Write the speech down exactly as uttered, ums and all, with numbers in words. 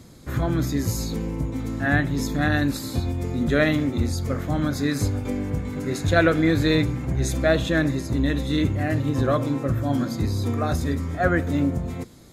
performances and his fans enjoying his performances, his cello music, his passion, his energy and his rocking performances, classic, everything.